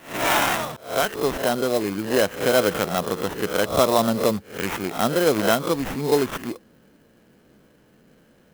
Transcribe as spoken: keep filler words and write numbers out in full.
Takto skandovali ľudia včera večer na proteste pred parlamentom. Prišli Andrejovi Dankovi symbolicky